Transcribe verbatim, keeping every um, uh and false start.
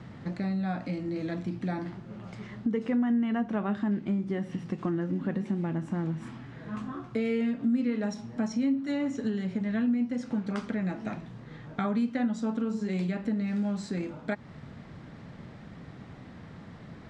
acá en, la, en el altiplano. ¿De qué manera trabajan ellas este, con las mujeres embarazadas? Eh, mire, las pacientes generalmente es control prenatal. Ahorita nosotros eh, ya tenemos... Eh,